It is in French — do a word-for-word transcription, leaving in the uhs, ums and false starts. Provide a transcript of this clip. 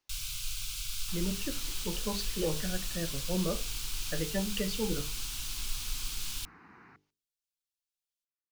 Les mots turcs sont transcrits en caractères romains avec indication de leur type.